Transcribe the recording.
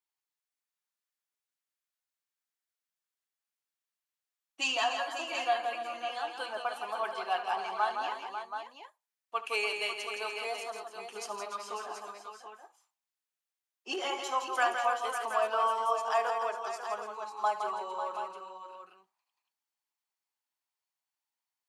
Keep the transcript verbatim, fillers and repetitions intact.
Sí, a mí me gusta llegar al Reino Unido, entonces me parece mejor llegar a Alemania, porque de hecho creo que son incluso menos horas. Y de hecho Frankfurt es como de los aeropuertos con mayor